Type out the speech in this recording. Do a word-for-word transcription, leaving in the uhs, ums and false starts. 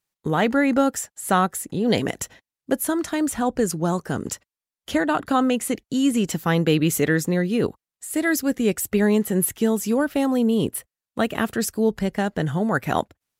Library books, socks, you name it. But sometimes help is welcomed. Care dot com makes it easy to find babysitters near you. Sitters with the experience and skills your family needs, like after-school pickup and homework help.